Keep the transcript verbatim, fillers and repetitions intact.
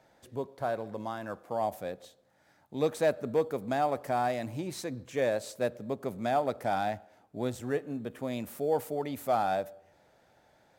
His book titled The Minor Prophets, looks at the book of Malachi, and he suggests that the book of Malachi was written between four forty-five